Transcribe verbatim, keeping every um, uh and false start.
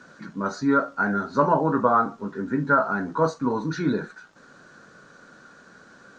Massier eine Sommerrodelbahn und im Winter einen kostenlosen Skilift.